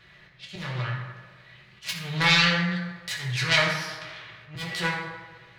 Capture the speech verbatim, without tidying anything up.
You know what? To learn to address mental